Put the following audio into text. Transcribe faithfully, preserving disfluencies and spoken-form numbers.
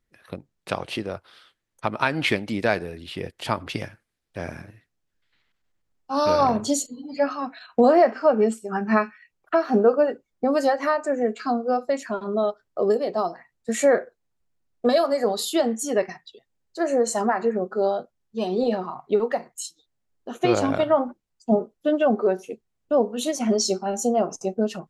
很早期的他们安全地带的一些唱片。对哦，对，提起李志浩，我也特别喜欢他。他很多歌，你不觉得他就是唱歌非常的呃娓娓道来，就是没有那种炫技的感觉，就是想把这首歌演绎好，有感情，非常非对，常从尊重歌曲。就我不是很喜欢现在有些歌手，